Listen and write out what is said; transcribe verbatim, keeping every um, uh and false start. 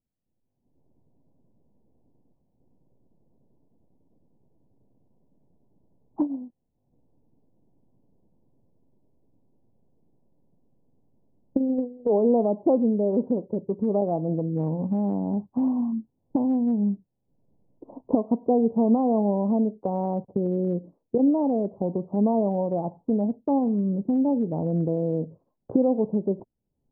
음. 음 원래 맞춰진 대로 그렇게 또 돌아가는군요. 아. 아. 저 갑자기 전화 영어 하니까 그 옛날에 저도 전화 영어를 아침에 했던 생각이 나는데 그러고 되게